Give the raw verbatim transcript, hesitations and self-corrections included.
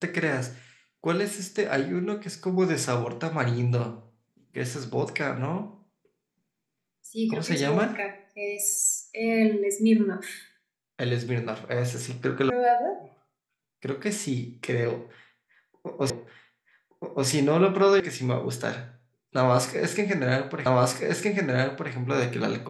te creas. ¿Cuál es este? Hay uno que es como de sabor tamarindo, que ese es vodka, ¿no? Sí, ¿Cómo creo que se es llama? vodka. Es el Smirnoff. El Smirnoff, ese sí, creo que lo, ¿Probado? creo que sí, creo. O, o, o si no lo pruebo, que sí me va a gustar. Nada más que es que en general, por ejemplo, nada más que es que en general, por ejemplo, de que el alcohol